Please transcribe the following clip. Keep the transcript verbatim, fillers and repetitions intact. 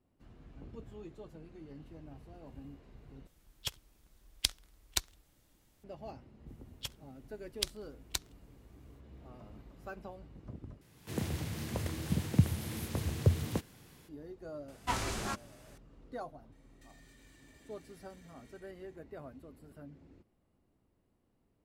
不足以做成一个圆圈啊，所以我们的话，啊，这个就是啊三通，有一个呃吊环啊做支撑啊，这边也有一个吊环做支撑。